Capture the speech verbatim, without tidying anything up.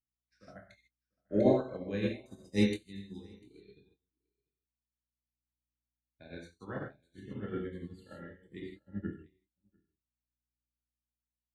track, or a way to take in liquid. That is correct. You don't really do this right. eight hundred.